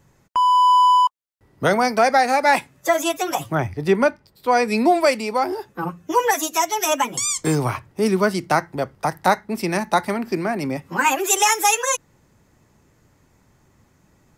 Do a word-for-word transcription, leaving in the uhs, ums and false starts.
เบิ่งเบิ่งถอยไปถอยไปเจ้าเสียจังไดไม่ก็จิมัดซอยสิงุ้มไว้ดีบ่ฮะอ๋องุ้มแล้วสิจับจังไดบัดนี้เออว่ะเฮ้ยหรือว่าสิตักแบบตักตักจังซี่นะตักให้มันขึ้นมานี่แหมไม่มันสิแล่นใส่มือ